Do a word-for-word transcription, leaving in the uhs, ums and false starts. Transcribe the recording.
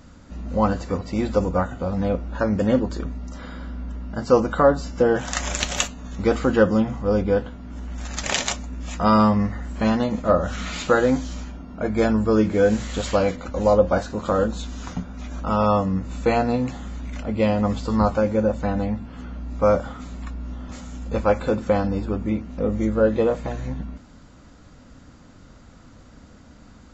wanted to be able to use double backer, but I haven't been able to. And so the cards, they're good for dribbling, really good. Um, fanning or spreading, again, really good, just like a lot of bicycle cards. Um, fanning, again, I'm still not that good at fanning, but if I could fan these, would be it would be very good at fanning.